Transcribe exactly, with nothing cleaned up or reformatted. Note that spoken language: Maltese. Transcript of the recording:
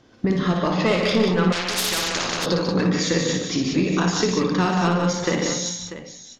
Minħabba f'hekk jiena ma rridx dokumenti sensittivi għas-sigurtà tagħna stess.